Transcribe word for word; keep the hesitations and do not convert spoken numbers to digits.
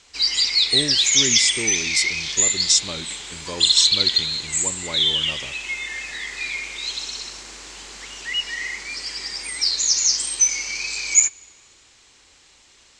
All three stories in Blood and Smoke involve smoking in one way or another.